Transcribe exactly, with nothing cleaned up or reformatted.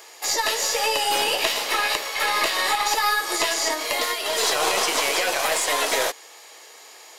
想跟姐姐一样，赶快生一个。